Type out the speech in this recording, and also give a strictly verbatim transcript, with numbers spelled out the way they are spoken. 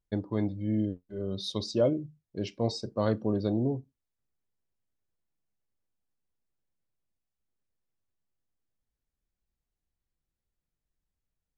d'un point de vue euh, social. Et je pense que c'est pareil pour les animaux.